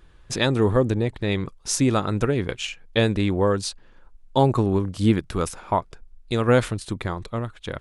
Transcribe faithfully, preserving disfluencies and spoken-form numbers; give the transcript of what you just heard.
Andrew heard the nickname Sila Andreevich and the words "Uncle will give it to us hot" in reference to Count Arakchev.